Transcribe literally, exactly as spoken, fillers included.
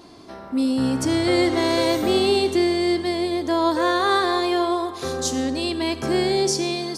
믿음에 믿음을 더하여 주님의 크신